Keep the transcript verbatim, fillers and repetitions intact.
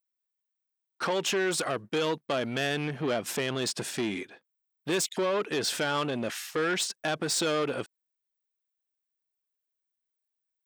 Cultures are built by men who have families to feed. This quote is found in the first episode of